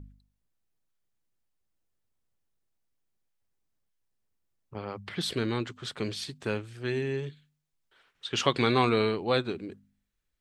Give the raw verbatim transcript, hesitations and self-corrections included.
Euh, plus mes mains, du coup, c'est comme si t'avais... Parce que je crois que maintenant, le... Ouais, de-